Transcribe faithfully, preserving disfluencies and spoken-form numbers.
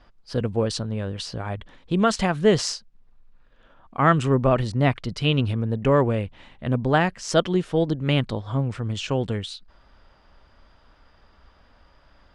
said a voice on the other side. "He must have this." Arms were about his neck, detaining him in the doorway, and a black, subtly folded mantle hung from his shoulders.